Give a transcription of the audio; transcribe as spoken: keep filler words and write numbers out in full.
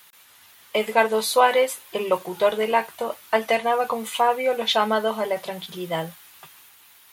Edgardo Suárez, el locutor del acto, alternaba con Fabio los llamados a la tranquilidad.